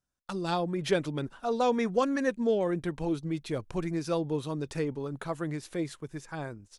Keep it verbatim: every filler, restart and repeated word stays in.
"Allow me, gentlemen, allow me one minute more," interposed Mitya, putting his elbows on the table and covering his face with his hands.